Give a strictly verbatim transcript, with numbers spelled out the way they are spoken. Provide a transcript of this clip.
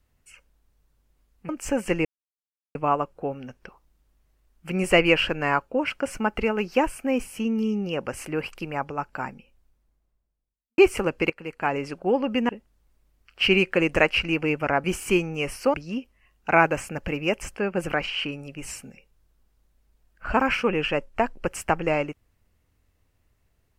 Солнце заливало комнату. В незавешенное окошко смотрело ясное синее небо с легкими облаками. Весело перекликались голуби, чирикали дрочливые воробьи, весенние соловьи, радостно приветствуя возвращение весны. Хорошо лежать так, подставляя лицо.